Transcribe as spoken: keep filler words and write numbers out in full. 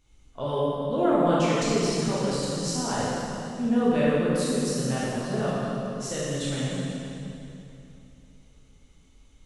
Oh, Laura wants your taste to help us to decide. You know better what suits the mademoiselle," said Miss Wren.